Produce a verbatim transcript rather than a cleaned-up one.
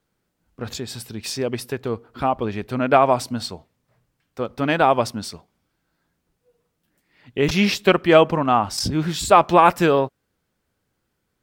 Bratři a sestry, chci, abyste to chápali, že to nedává smysl. To, to nedává smysl. Ježíš trpěl pro nás, už zaplatil